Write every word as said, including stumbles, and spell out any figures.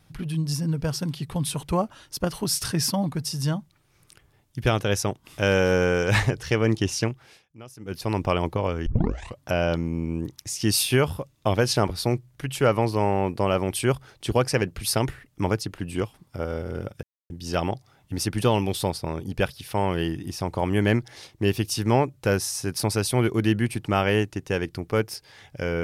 plus d'une dizaine de personnes qui comptent sur toi. C'est pas trop stressant au quotidien? Hyper intéressant. Euh, très bonne question. Non, c'est pas sûr d'en parler encore. Euh, euh, ce qui est sûr, en fait, j'ai l'impression que plus tu avances dans, dans l'aventure, tu crois que ça va être plus simple, mais en fait, c'est plus dur, euh, bizarrement. Mais c'est plutôt dans le bon sens, hein, hyper kiffant et, et c'est encore mieux même. Mais effectivement, tu as cette sensation de, au début, tu te marrais, tu étais avec ton pote, euh,